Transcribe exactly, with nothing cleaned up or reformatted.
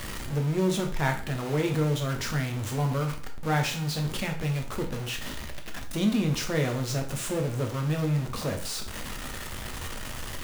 The mules are packed and away goes our train of lumber, rations, and camping equipage. The Indian Trail is at the foot of the Vermilion Cliffs.